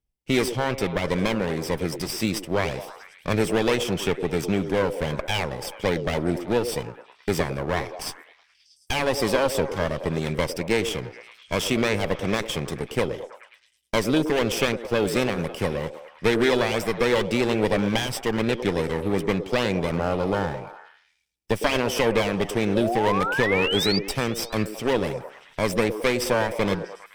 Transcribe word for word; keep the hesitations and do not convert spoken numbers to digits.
He is haunted by the memories of his deceased wife, and his relationship with his new girlfriend, Alice, played by Ruth Wilson, is on the rocks. Alice is also caught up in the investigation, as she may have a connection to the killer. As Luthor and Schenk close in on the killer, they realize that they are dealing with a master manipulator who has been playing them all along. The final showdown between Luthor and the killer is intense and thrilling as they face off in a